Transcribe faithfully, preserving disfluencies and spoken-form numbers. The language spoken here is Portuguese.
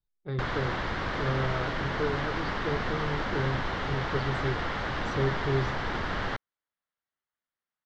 É, então, ah, Interlagos é, tem, é, como eu posso dizer, certos